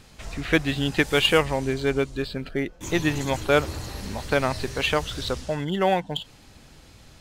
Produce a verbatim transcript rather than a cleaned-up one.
Si vous faites des unités pas chères, genre des zélotes, des sentries et des immortels, immortels hein, c'est pas cher parce que ça prend mille ans à construire.